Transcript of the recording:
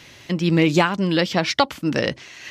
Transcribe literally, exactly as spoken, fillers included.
die Milliardenlöcher stopfen will.